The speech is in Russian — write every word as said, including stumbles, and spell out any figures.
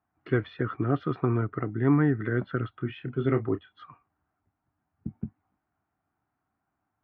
Для всех нас основной проблемой является растущая безработица.